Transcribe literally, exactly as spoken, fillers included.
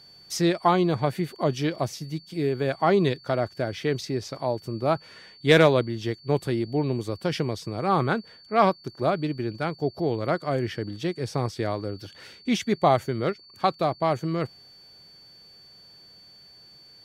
Hepsi aynı hafif acı, asidik ve aynı karakter şemsiyesi altında yer alabilecek notayı burnumuza taşımasına rağmen rahatlıkla birbirinden koku olarak ayrışabilecek esans yağlarıdır. Hiçbir parfümör, hatta parfümör